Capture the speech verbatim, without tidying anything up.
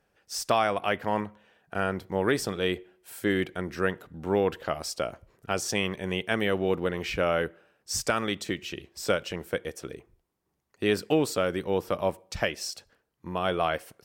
style icon, and more recently, food and drink broadcaster, as seen in the Emmy Award-winning show Stanley Tucci, Searching for Italy. He is also the author of Taste, My Life